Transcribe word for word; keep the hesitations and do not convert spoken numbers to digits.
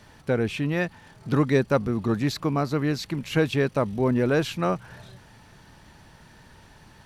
w Tereszynie, drugi etap był w Grodzisku Mazowieckim, trzeci etap było Leszno.